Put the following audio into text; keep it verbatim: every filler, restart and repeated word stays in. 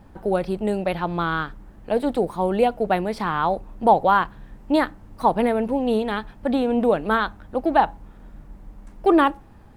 กูอาทิตย์นึงไปทำมาแล้วจู่ๆเขาเรียกกูไปเมื่อเช้าบอกว่าเนี่ยขอภายในวันพรุ่งนี้นะพอดีมันด่วนมากแล้วกูแบบกูนัด